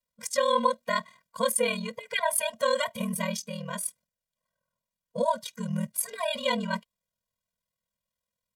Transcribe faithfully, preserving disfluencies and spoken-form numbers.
口調を持った個性豊かな銭湯が点在しています。大きくむっつのエリアに分け